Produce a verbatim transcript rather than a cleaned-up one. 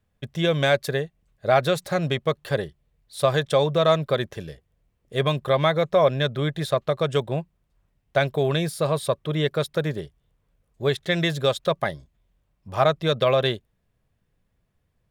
ଦ୍ୱିତୀୟ ମ୍ୟାଚ୍‌ରେ ରାଜସ୍ଥାନ ବିପକ୍ଷରେ ଶହେଚଉଦ ରନ୍ କରିଥିଲେ ଏବଂ କ୍ରମାଗତ ଅନ୍ୟ ଦୁଇଟି ଶତକ ଯୋଗୁଁ ତାଙ୍କୁ ଉଣେଇଶ ଶହ ସତୁରି ଏକସ୍ତରି ରେ ୱେଷ୍ଟଇଣ୍ଡିଜ୍ ଗସ୍ତ ପାଇଁ ଭାରତୀୟ ଦଳରେ